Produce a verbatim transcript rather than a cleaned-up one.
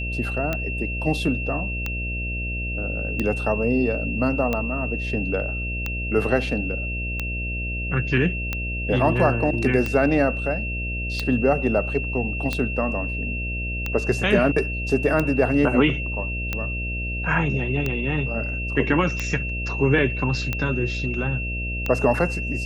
petit frère était consultant. Euh, il a travaillé main dans la main avec Schindler, le vrai Schindler. OK. Et rends-toi compte que des années après, Spielberg, il l'a pris comme consultant dans le film. Parce que c'était, hey. un, des, c'était un des derniers. Ben oui. Quoi, tu vois? Aïe, aïe, aïe, aïe, aïe. Ouais, comment est-ce qu'il s'est retrouvé à être consultant de Schindler? Parce qu'en fait,